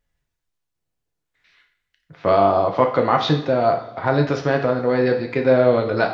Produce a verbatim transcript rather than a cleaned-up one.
ففكر، معرفش انت هل انت سمعت عن الرواية دي قبل كده ولا لا.